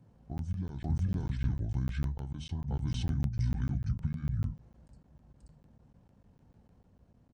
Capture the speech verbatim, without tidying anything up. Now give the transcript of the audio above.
Un village, un village de Mérovingiens avait semblé occupé les lieux.